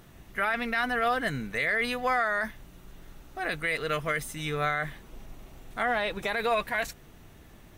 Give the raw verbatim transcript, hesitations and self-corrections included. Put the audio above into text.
driving down the road and there you were. What a great little horsey you are. Alright, we gotta go, cars.